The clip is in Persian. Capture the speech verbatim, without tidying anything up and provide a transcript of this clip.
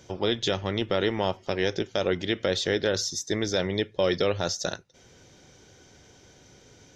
تنقل جهانی برای موفقیت فراگیر بشری در سیستم زمین پایدار هستند.